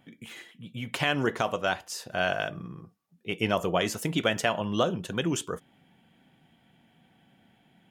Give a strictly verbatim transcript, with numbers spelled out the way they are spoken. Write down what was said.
you can recover that um, in other ways. I think he went out on loan to Middlesbrough.